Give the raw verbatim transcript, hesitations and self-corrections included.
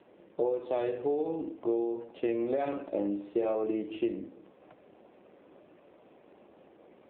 Oh Chai Hu, Goh Cheng Liang, and Xiao Li Chin.